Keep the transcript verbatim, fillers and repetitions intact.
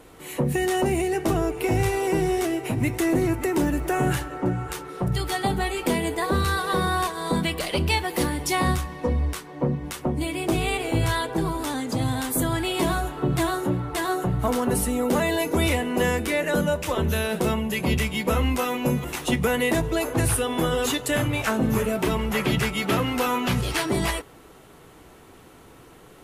See you wine like Rihanna, get all up on the bum diggy diggy bum bum. She burn it up like the summer. She turn me on with a bum diggy diggy bum bum.